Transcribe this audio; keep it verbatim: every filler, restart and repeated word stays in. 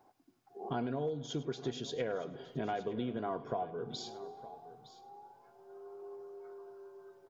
I'm an old superstitious Arab, and I believe in our proverbs.